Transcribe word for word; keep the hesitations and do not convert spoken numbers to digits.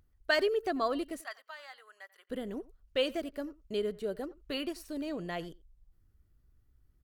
పరిమిత మౌలిక సదుపాయాలు ఉన్న త్రిపురను పేదరికం, నిరుద్యోగం పీడిస్తూనే ఉన్నాయి.